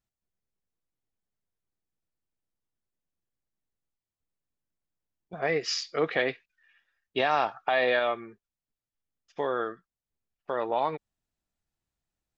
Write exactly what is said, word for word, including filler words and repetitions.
Nice. Okay. Yeah, I um for for a long